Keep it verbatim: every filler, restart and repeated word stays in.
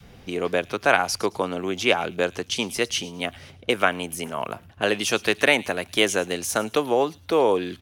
di Roberto Tarasco con Luigi Albert, Cinzia Cigna e Vanni Zinola. Alle diciotto e trenta alla chiesa del Santo Volto il